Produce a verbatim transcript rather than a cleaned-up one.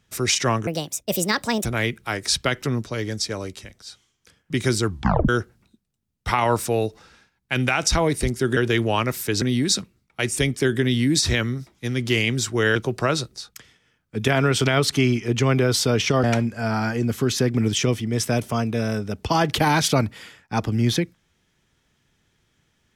for stronger games. If he's not playing tonight, I expect him to play against the L A Kings because they're bigger, powerful, and that's how I think they're going. They want to physically use him. I think they're going to use him in the games where equal presence. Dan Rusanowski joined us uh, sharp and, uh, in the first segment of the show. If you missed that, find uh, the podcast on Apple Music.